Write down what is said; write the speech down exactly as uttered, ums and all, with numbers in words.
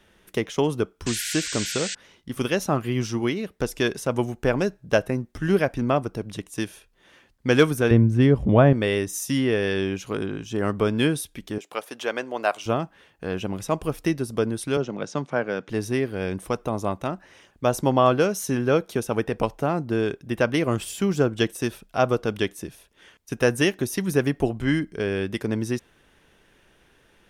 quelque chose de positif comme ça, il faudrait s'en réjouir parce que ça va vous permettre d'atteindre plus rapidement votre objectif. Mais là, vous allez me dire, ouais, mais si euh, je, j'ai un bonus puis que je profite jamais de mon argent, euh, j'aimerais ça en profiter de ce bonus-là, j'aimerais ça me faire euh, plaisir euh, une fois de temps en temps. Ben à ce moment-là, c'est là que ça va être important de, d'établir un sous-objectif à votre objectif. C'est-à-dire que si vous avez pour but euh, d'économiser